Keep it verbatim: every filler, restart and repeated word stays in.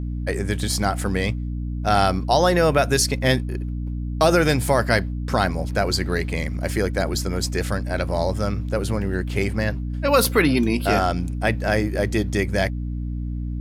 they're just not for me. Um, all I know about this game, and other than Far Cry Primal, that was a great game. I feel like that was the most different out of all of them. That was when we were caveman. It was pretty unique. Yeah. Um, I, I I did dig that.